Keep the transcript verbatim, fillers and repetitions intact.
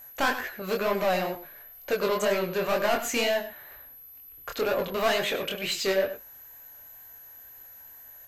Tak wyglądają tego rodzaju dywagacje, które odbywają się oczywiście